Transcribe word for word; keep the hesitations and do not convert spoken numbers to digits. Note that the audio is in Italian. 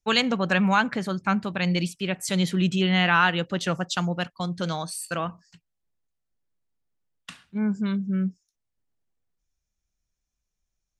Volendo potremmo anche soltanto prendere ispirazione sull'itinerario e poi ce lo facciamo per conto nostro. Mhm.